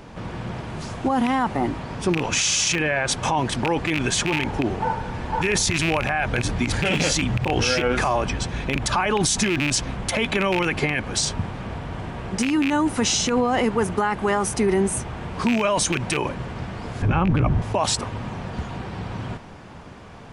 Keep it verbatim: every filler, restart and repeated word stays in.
What happened? Some little shit-ass punks broke into the swimming pool. This is what happens at these P C bullshit colleges. Entitled students taking over the campus. Do you know for sure it was Blackwell students? Who else would do it? And I'm gonna bust them.